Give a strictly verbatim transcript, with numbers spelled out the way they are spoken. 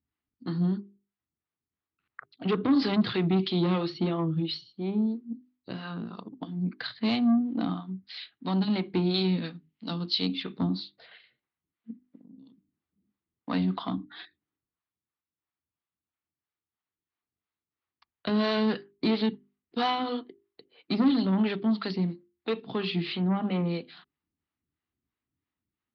Mmh mh. Je pense à une tribu qu'il y a aussi en Russie, heu, en Ukraine, dans bon, dans les pays, heu, nordiques, je pense. Ouais, je crois. Heu, ils parlent ils ont une langue, je pense que c'est un peu proche du finnois, mais